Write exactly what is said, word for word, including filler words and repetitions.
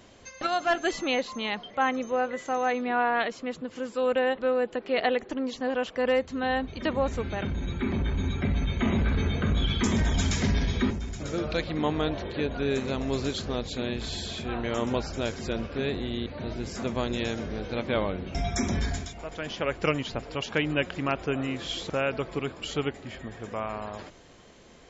Było bardzo śmiesznie. Pani była wesoła i miała śmieszne fryzury. Były takie elektroniczne troszkę rytmy i to było super. Był taki moment, kiedy ta muzyczna część miała mocne akcenty i zdecydowanie trafiała już. Ta część elektroniczna, troszkę inne klimaty niż te, do których przywykliśmy chyba.